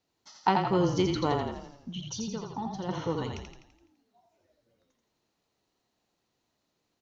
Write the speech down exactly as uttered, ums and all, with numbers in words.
À cause d'étoiles, du tigre hante la forêt.